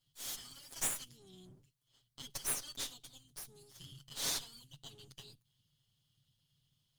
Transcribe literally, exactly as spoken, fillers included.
For the singing, a distant Shetland movie is shown on an